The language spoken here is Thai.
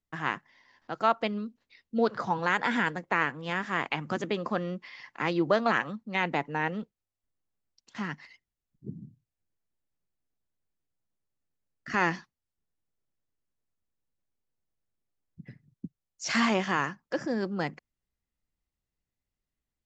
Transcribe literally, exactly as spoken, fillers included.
นะคะแล้วก็เป็นหมุดของร้านอาหารต่างๆเนี้ยค่ะแอมก็จะเป็นคนอ่าอยู่เบื้องหลังงานแบบนั้นค่ะค่ะใช่ค่ะก็คือเหมือน